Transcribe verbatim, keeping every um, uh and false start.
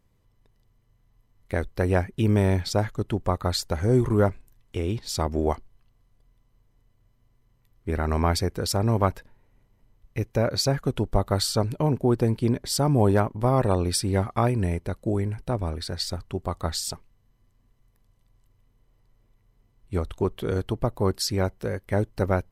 Käyttäjä imee sähkötupakasta höyryä, ei savua. Viranomaiset sanovat, että sähkötupakassa on kuitenkin samoja vaarallisia aineita kuin tavallisessa tupakassa. Jotkut tupakoitsijat käyttävät